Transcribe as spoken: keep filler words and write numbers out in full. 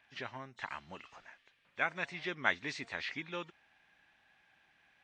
جهان تأمل کند. در نتیجه مجلسی تشکیل داد